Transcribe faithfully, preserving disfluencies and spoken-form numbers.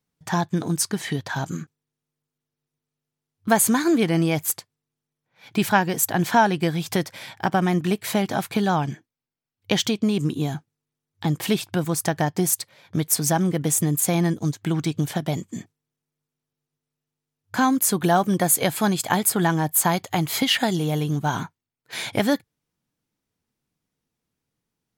Taten uns geführt haben. »Was machen wir denn jetzt?« Die Frage ist an Farley gerichtet, aber mein Blick fällt auf Killorn. Er steht neben ihr. Ein pflichtbewusster Gardist mit zusammengebissenen Zähnen und blutigen Verbänden. Kaum zu glauben, dass er vor nicht allzu langer Zeit ein Fischerlehrling war. Er wirkt